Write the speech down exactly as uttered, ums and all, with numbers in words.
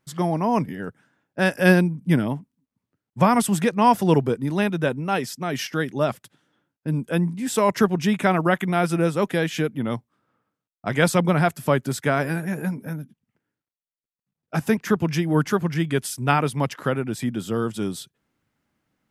what's going on here? And, and you know, Vanas was getting off a little bit, and he landed that nice, nice straight left. And and you saw Triple G kind of recognize it as, okay, shit, you know, I guess I'm going to have to fight this guy. And, and, and I think Triple G, where Triple G gets not as much credit as he deserves, is